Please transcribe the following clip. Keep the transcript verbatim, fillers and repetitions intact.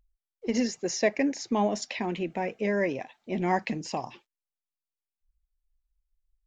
It is the second smallest county by area in Arkansas.